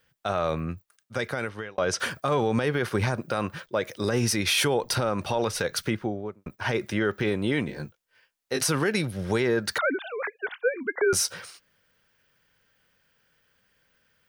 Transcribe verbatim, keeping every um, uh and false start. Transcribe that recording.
um, they kind of realize, oh, well, maybe if we hadn't done like lazy short-term politics, people wouldn't hate the European Union. It's a really weird kind of thing because